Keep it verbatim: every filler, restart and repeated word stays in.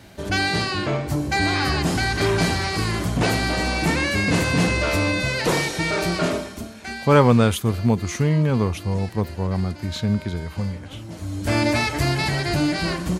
Χορεύοντας στο ρυθμό του swing εδώ στο πρώτο πρόγραμμα της ελληνικής ραδιοφωνίας.